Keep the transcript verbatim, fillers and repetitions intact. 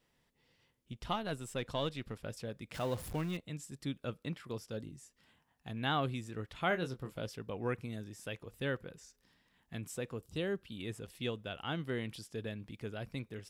He taught as a psychology professor at the California Institute of Integral Studies, and now he's retired as a professor but working as a psychotherapist. And psychotherapy is a field that I'm very interested in because I think there's